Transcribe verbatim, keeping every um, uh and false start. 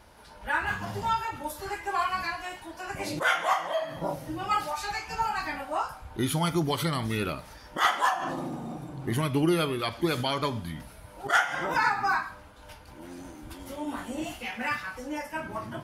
রান্না তুমি আমাকে বসতে দেখতে পারো না কেন? করতে দেখে তুমি আমার বসা দেখতে পারো না কেন গো? এই সময় কেউ বসে না মেয়েরা, এই সময় দৌড়ে যাবে আপ টু বারোটা অব্দি। মানে ক্যামেরা হাতে নিয়ে আজকাল বড্ড